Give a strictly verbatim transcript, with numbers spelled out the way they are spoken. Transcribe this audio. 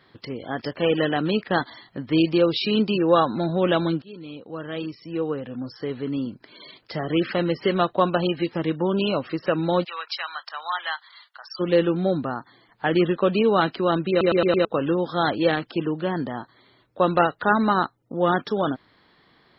atakayelalamika dhidi ya ushindi wa muhula mwingine wa Rais Yoweri Museveni. Taarifa imesema kwamba hivi karibuni ofisa mmoja wa chama tawala Kasule Lumumba alirekodiwa akiwaambia kwa lugha ya Kiluganda kwamba kama watu wana